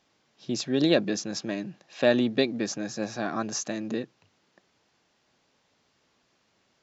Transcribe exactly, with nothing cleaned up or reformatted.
He's really a businessman, fairly big business as I understand it.